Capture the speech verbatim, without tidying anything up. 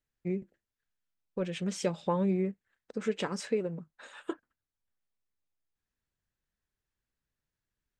鱼或者什么小黄鱼，不都是炸脆的吗？